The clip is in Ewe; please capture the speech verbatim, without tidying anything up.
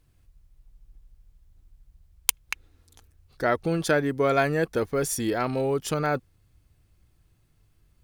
Gakuntsaɖibɔ la nye teƒe si amewo tsɔna